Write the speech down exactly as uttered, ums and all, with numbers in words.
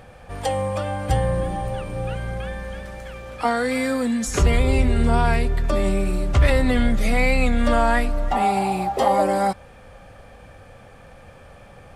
Are you insane like me? Been in pain like me? But I